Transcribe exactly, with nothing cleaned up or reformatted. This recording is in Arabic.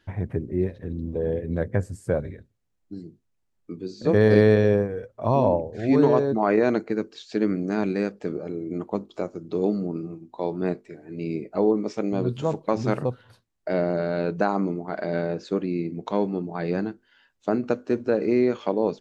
ناحيه الايه ال- الانعكاس السعري يعني. مم. بالظبط. اه في آه، في نقط و معينة كده بتشتري منها، اللي هي بتبقى النقاط بتاعة الدعوم والمقاومات. يعني أول مثلا ما بتشوف بالظبط كسر بالظبط. آه، دعم مع... آه، سوري، مقاومة معينة، فأنت بتبدأ إيه، خلاص